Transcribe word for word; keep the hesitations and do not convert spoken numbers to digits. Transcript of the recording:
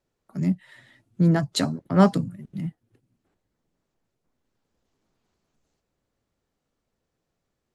かね、になっちゃうのかなと思うよね。